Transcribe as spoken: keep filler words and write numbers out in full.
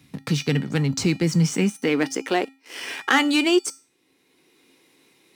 because you're going to be running two businesses, theoretically. And you need to